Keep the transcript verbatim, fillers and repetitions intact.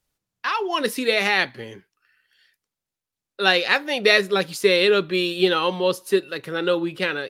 I want to see that happen. Like, I think that's, like you said, it'll be, you know, almost to, like, because I know we kind of